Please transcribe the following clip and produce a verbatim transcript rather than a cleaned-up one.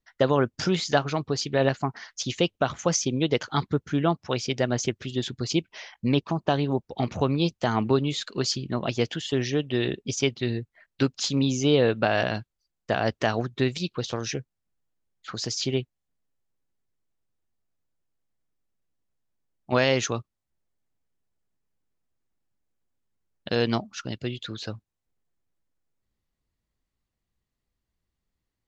d'avoir le plus d'argent possible à la fin. Ce qui fait que parfois, c'est mieux d'être un peu plus lent pour essayer d'amasser le plus de sous possible. Mais quand tu arrives en premier, tu as un bonus aussi. Donc, il y a tout ce jeu de essayer de d'optimiser euh, bah, ta, ta route de vie quoi, sur le jeu. Je trouve ça stylé. Ouais, je vois. Euh, non, je connais pas du tout ça.